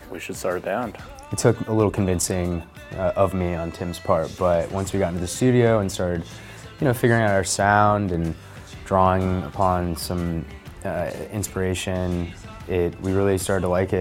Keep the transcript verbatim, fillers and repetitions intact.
We should start a band. It took a little convincing uh, of me on Tim's part, but once we got into the studio and started, you know, figuring out our sound and drawing upon some uh, inspiration, it we really started to like it.